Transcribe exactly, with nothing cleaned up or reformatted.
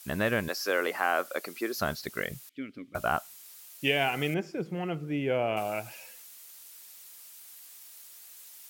and they don't necessarily have a computer science degree. Do you want to talk about that? Yeah, I mean, this is one of the uh,